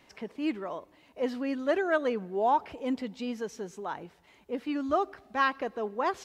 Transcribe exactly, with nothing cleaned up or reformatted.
Cathedral is we literally walk into Jesus's life. If you look back at the west